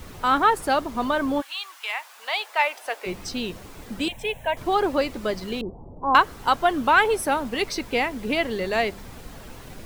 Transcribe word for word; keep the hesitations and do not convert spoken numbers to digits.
अहाँ सब हमर मोहिनकेँ नहि काटि सकैत छी। दीची कठोर होइत बजलीह आ अपन बाँहिसँ वृक्षकेँ घेर लेलथि।